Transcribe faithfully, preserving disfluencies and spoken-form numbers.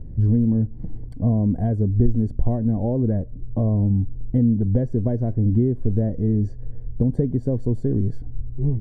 dreamer, um, as a business partner, all of that. Um, and the best advice I can give for that is don't take yourself so serious. Mm.